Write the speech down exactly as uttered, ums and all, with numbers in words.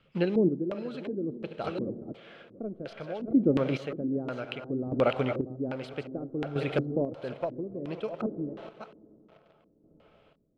nel mondo della musica e dello spettacolo. Francesca Monti, giornalista italiana che collabora con i quotidiani Spettacolo, Musica, Sport e Il Popolo Veneto,